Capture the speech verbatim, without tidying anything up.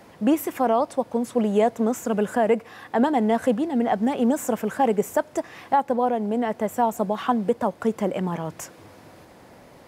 بسفارات وقنصليات مصر بالخارج أمام الناخبين من أبناء مصر في الخارج السبت اعتبارا من التاسعة صباحا بتوقيت الإمارات.